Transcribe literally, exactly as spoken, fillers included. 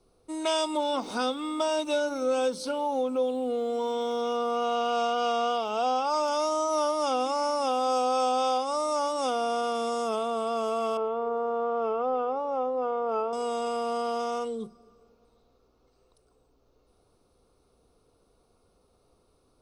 محمد رسول الله